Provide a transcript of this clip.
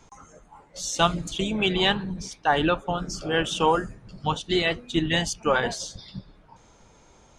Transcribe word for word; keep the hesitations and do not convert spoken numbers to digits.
Some three million stylophones were sold, mostly as children's toys.